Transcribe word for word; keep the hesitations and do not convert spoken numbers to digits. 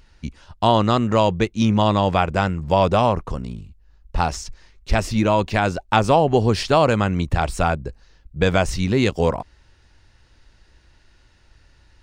آنان را به ایمان آوردن وادار کنی. پس کسی را که از عذاب و هشدار من میترسد به وسیله قرآن